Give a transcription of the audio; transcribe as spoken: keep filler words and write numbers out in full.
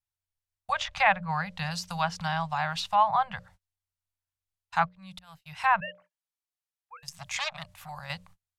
Which category does the West Nile virus fall under? How can you tell if you have it? What is the treatment for it?